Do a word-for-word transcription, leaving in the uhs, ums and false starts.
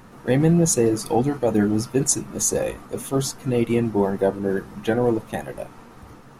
Raymond Massey's older brother was Vincent Massey, the first Canadian-born Governor-General of Canada.